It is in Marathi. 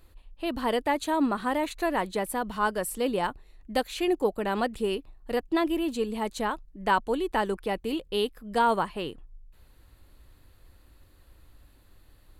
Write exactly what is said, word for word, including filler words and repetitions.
हे भारताच्या महाराष्ट्र राज्याचा भाग असलेल्या दक्षिण कोकणामध्ये रत्नागिरी जिल्ह्याच्या दापोली तालुक्यातील एक गाव आहे.